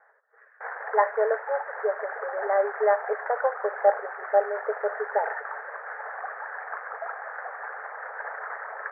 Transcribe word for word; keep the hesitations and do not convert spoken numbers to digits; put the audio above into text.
La geología subyacente de la isla está compuesta principalmente por pizarra.